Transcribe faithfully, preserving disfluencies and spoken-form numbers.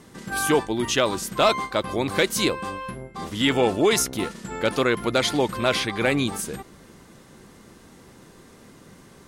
Все получалось так, как он хотел. В его войске, которое подошло к нашей границе,